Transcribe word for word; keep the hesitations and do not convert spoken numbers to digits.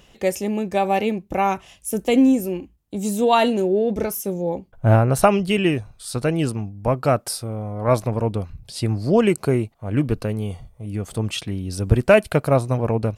Если мы говорим про сатанизм, визуальный образ его. На самом деле сатанизм богат разного рода символикой. Любят они ее в том числе и изобретать как разного рода